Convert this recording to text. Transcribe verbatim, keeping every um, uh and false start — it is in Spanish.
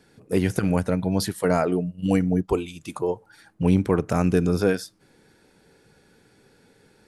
Ellos te muestran como si fuera algo muy, muy político, muy importante. Entonces,